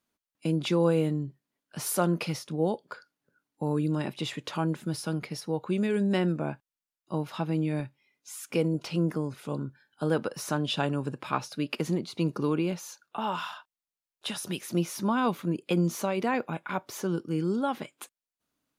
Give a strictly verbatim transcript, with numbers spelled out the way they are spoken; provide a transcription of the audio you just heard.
enjoying a sun-kissed walk, or you might have just returned from a sun-kissed walk, or you may remember of having your skin tingle from a little bit of sunshine over the past week. Isn't it just been glorious? Ah, oh, just makes me smile from the inside out. I absolutely love it.